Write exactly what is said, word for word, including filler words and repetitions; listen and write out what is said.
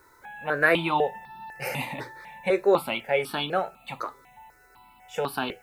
まあ、内容、並行祭開催の許可、詳細、